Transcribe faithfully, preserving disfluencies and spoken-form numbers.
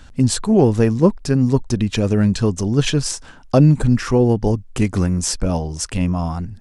In school, they looked and looked at each other until delicious, uncontrollable giggling spells came on.